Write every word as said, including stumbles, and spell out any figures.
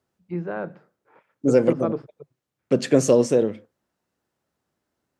Exato. Mas é verdade. Para descansar o cérebro.